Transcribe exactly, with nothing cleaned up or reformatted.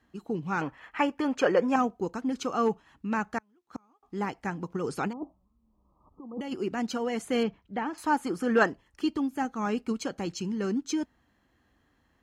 khủng hoảng hay tương trợ lẫn nhau của các nước châu Âu mà càng lúc khó lại càng bộc lộ rõ nét. Mới đây, Ủy ban châu Âu E C đã xoa dịu dư luận khi tung ra gói cứu trợ tài chính lớn chưa